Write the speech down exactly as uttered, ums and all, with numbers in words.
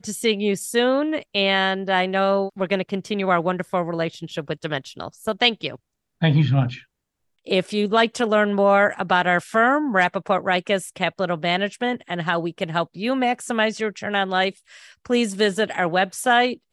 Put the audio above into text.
to seeing you soon. And I know we're going to continue our wonderful relationship with Dimensional. So thank you. Thank you so much. If you'd like to learn more about our firm, Rappaport Reiches Capital Management, and how we can help you maximize your return on life, please visit our website,